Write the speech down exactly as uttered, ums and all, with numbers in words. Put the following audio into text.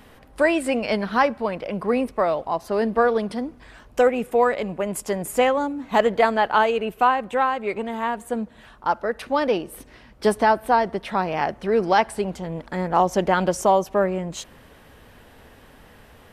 Freezing in High Point and Greensboro, also in Burlington. thirty-four in Winston-Salem. Headed down that I eighty-five drive, you're going to have some upper twenties just outside the Triad through Lexington and also down to Salisbury and